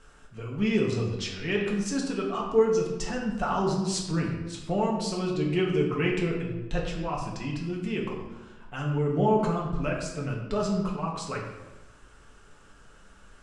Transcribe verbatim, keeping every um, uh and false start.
The wheels of the chariot consisted of upwards of ten thousand springs, formed so as to give the greater impetuosity to the vehicle, and were more complex than a dozen clocks like